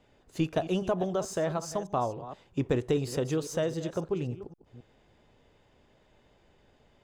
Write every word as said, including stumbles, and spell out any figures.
Fica em Taboão da Serra, São Paulo, e pertence à Diocese de Campo Limpo.